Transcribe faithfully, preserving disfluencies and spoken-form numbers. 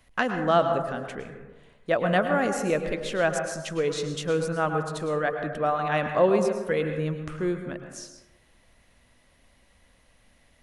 I love the country. Yet whenever I see a picturesque situation chosen on which to erect a dwelling, I am always afraid of the improvements.